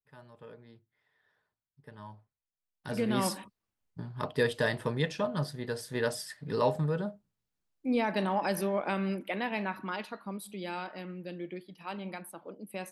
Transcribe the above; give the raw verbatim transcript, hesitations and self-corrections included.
kann oder irgendwie, genau. Also wie Genau. ist, habt ihr euch da informiert schon, also wie das, wie das laufen würde? Ja, genau. Also ähm, generell nach Malta kommst du ja, ähm, wenn du durch Italien ganz nach unten fährst,